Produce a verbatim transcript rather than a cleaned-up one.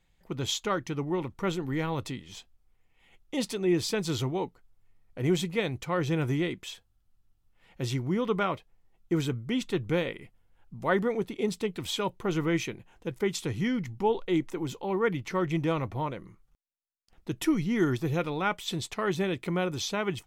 with a start to the world of present realities. Instantly his senses awoke, and he was again Tarzan of the Apes. As he wheeled about, it was a beast at bay, vibrant with the instinct of self-preservation that faced a huge bull ape that was already charging down upon him. The two years that had elapsed since Tarzan had come out of the savage